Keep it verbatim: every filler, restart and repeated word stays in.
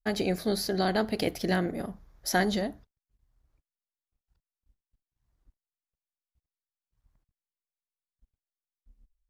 Bence influencerlardan pek etkilenmiyor. Sence?